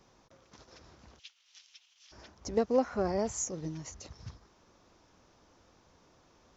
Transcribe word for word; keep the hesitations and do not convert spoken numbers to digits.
у тебя плохая особенность